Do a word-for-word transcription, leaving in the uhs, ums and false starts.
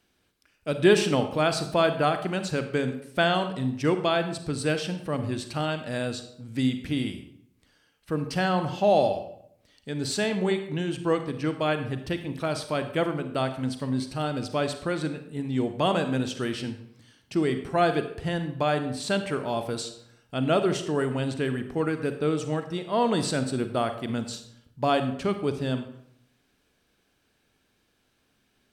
Additional classified documents have been found in Joe Biden's possession from his time as V P. From Town Hall. In the same week, news broke that Joe Biden had taken classified government documents from his time as vice president in the Obama administration to a private Penn Biden Center office. Another story Wednesday reported that those weren't the only sensitive documents Biden took with him